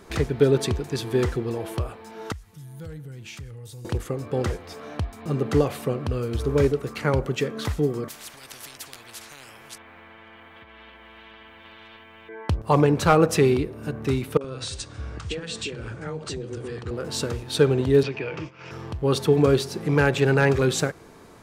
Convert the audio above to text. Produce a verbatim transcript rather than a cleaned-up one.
capability that this vehicle will offer. Very, very sheer horizontal front bonnet and the bluff front nose, the way that the cowl projects forward. Our mentality at the first gesture outing of the vehicle, let's say, so many years ago, was to almost imagine an Anglo-Saxon